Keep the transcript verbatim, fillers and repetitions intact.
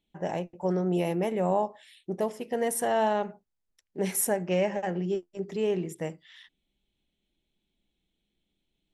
a economia é melhor, então fica nessa, nessa guerra ali entre eles, né?